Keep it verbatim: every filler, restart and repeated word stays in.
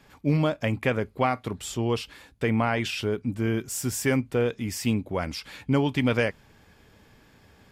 Uma em cada quatro pessoas tem mais de sessenta e cinco anos. Na última década,